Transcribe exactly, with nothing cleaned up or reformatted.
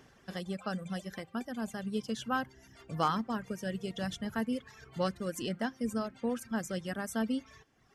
مسابقه کانون‌های خدمت رضوی کشور و برگزاری جشن قدیر با توزیع ده هزار پرس غذای رضوی